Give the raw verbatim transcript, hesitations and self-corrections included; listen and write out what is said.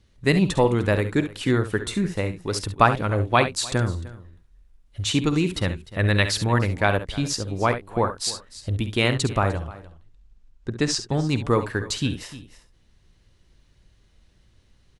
Then he told her that a good cure for toothache was to bite on a white stone. And she believed him, and the next morning got a piece of white quartz and began to bite on it. But this only broke her teeth.